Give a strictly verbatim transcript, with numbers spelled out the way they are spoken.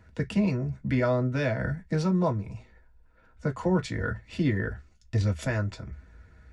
The king, beyond there, is a mummy. The courtier, here, is a phantom.